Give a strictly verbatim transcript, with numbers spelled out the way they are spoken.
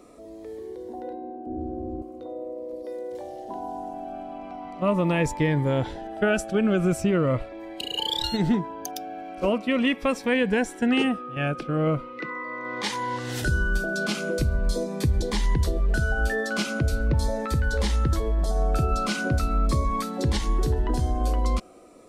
Another nice game there. First win with this hero. Told you leapers were your destiny? Yeah, true.